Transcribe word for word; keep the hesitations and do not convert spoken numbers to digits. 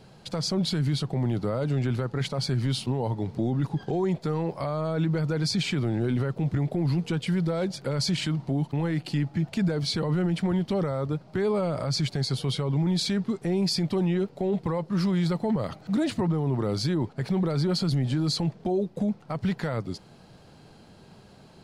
Estação de serviço à comunidade, onde ele vai prestar serviço no órgão público, ou então a liberdade assistida, onde ele vai cumprir um conjunto de atividades assistido por uma equipe que deve ser, obviamente, monitorada pela assistência social do município em sintonia com o próprio juiz da comarca. O grande problema no Brasil é que no Brasil essas medidas são pouco aplicadas.